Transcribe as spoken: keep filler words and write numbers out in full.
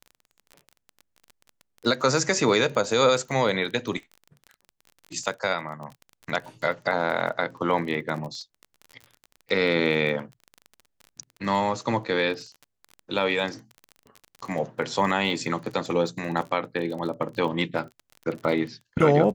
La cosa es que si voy de paseo es como venir de turista acá, mano, a, a- a- a Colombia, digamos. Eh, no es como que ves la vida en- como persona y sino que tan solo es como una parte, digamos, la parte bonita del país, creo No, yo.